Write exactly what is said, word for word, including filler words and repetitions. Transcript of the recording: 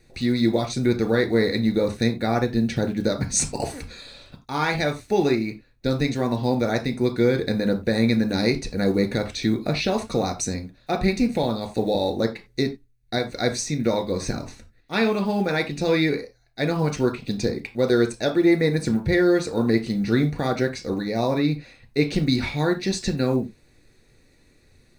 You, you watch them do it the right way, and you go, thank God I didn't try to do that myself. I have fully done things around the home that I think look good, and then a bang in the night, and I wake up to a shelf collapsing, a painting falling off the wall. Like, it, I've I've seen it all go south. I own a home, and I can tell you, I know how much work it can take. Whether it's everyday maintenance and repairs or making dream projects a reality, it can be hard just to know